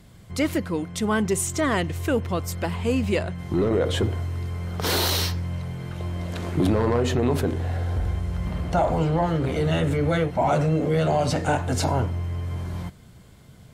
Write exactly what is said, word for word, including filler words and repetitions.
Difficult to understand Philpott's behaviour. No reaction. There's no emotion or nothing. That was wrong in every way, but I didn't realise it at the time.